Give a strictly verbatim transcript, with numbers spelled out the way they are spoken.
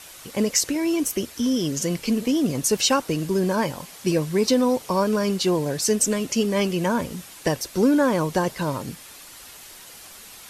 and experience the ease and convenience of shopping Blue Nile, the original online jeweler since nineteen ninety-nine. That's Blue Nile dot com.